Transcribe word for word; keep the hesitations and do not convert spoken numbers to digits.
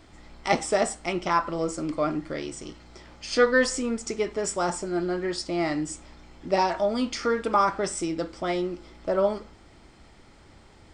Excess and capitalism gone crazy. Sugar seems to get this lesson and understands that only true democracy, the playing, that only,